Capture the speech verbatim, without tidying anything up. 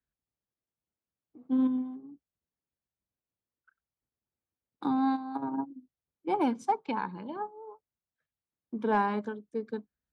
हुँ, अ, यार ऐसा क्या है? ड्राई करते कर